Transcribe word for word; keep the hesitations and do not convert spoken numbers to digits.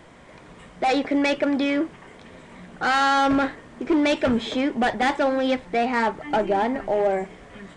that you can make them do. Um, you can make them shoot, but that's only if they have a gun or